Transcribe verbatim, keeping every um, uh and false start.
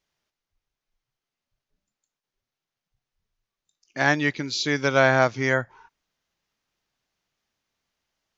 And you can see that I have here